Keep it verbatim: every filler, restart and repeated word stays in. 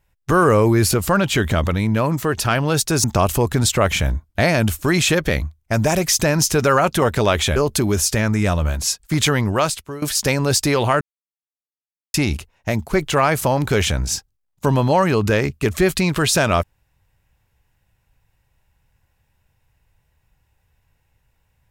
Burrow is a furniture company known for timeless and thoughtful construction and free shipping. And that extends to their outdoor collection, built to withstand the elements, featuring rust-proof stainless steel hard teak and quick-dry foam cushions. For Memorial Day, get fifteen percent off.